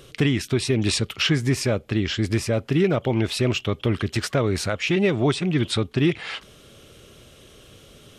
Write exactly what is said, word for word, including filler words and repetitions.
три сто семьдесят шестьдесят три шестьдесят три. Напомню всем, что только текстовые сообщения восемь девятьсот три